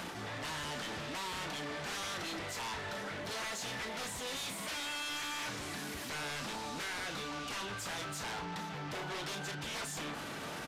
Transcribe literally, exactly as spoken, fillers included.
나는 나는 너는 착오하시는 곳이 있어. 나는 나는 경찰차 누구든지 피할 수